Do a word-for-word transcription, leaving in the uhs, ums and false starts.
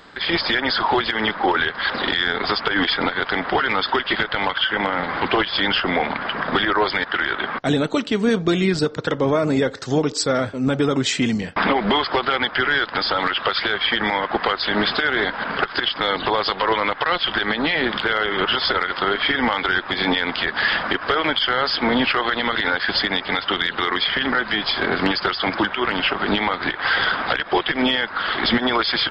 Фіст я не сыходзіў ніколі і застаюся на гэтым полі, насколькі гэта магчыма у той ці іншы момант. Былі розныя перыяды. Але наколькі вы былі запатрабаваны як творца на Беларусьфільме? Ну, быў складаны перыяд, насамрэч, пасля фільму «Акупацыя містэрыі» практычна была забарона на працу для мяне і для рэжысэра гэтага фільма Андрэя Кудзіненкі. І пэўны час мы нічога не маглі на афіцыйнай кінастудыі «Беларусьфільм» рабіць, з Міністэрствам культуры нічога не маглі. Але потым неяк змянілася сітуацыя.